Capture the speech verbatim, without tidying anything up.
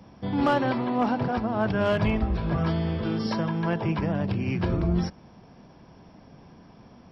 ಮನಮೋಹಕವಾದ ನಿನ್ನೊಂದು ಸಮ್ಮತಿಗಾಗಿ